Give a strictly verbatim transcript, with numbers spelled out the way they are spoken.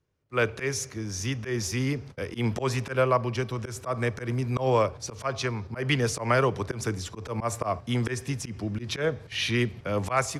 plătesc zi de zi, impozitele la bugetul de stat ne permit nouă să facem mai bine sau mai rău, putem să discutăm asta, investiții publice și vă asigur